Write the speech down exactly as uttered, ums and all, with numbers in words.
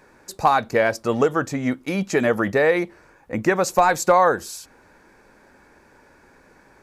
This podcast delivered to you each and every day, and give us five stars.